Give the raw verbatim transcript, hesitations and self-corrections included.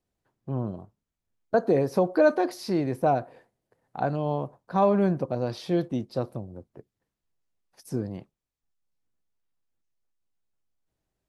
うん。だって、そっからタクシーでさ、あの、カオルンとかさ、シューって行っちゃったもんだって。普通に。